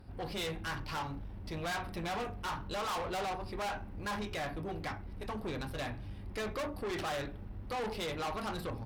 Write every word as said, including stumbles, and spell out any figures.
โอเคอ่ะทำถึงแม้ถึงแม้ว่าอ่ะแล้วเราแล้วเราก็คิดว่าหน้าที่แกคือผู้กำกับที่ต้องคุยกับนักแสดงแกก็คุยไปก็โอเคเราก็ทำในส่วนของ